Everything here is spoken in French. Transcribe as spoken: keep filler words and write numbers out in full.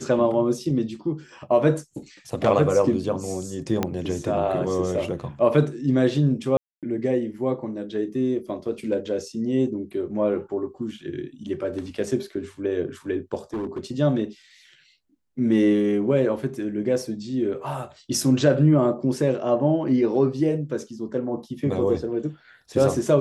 serait marrant aussi, mais du coup, en fait, Ça perd en la fait, ce valeur qui de est- dire non, on y était, on y a c'est déjà été. Donc, euh, ça, ouais, c'est ouais, je suis ça. d'accord. En fait, imagine, tu vois, le gars, il voit qu'on y a déjà été, enfin, toi, tu l'as déjà signé, donc euh, moi, pour le coup, j'ai- il n'est pas dédicacé parce que je voulais, je voulais le porter au quotidien, mais, mais ouais, en fait, le gars se dit, euh, ah, ils sont déjà venus à un concert avant, et ils reviennent parce qu'ils ont tellement kiffé Bah ouais, potentiellement et tout. Tu c'est vois, c'est ça. ça